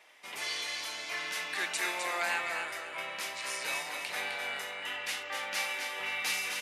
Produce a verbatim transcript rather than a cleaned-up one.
Couture,